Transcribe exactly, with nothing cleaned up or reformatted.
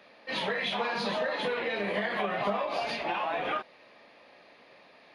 Straight wins, straight to get a hand for a toast.